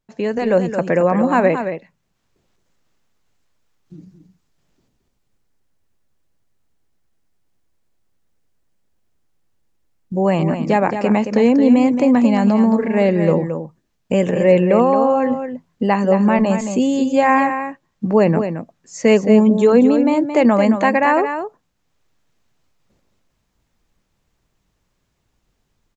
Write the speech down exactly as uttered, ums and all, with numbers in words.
desafíos de lógica, pero vamos a ver. Bueno, ya va, que me estoy en mi mente imaginándome un reloj. El reloj, las dos manecillas. Bueno, según yo y mi mente, noventa grados.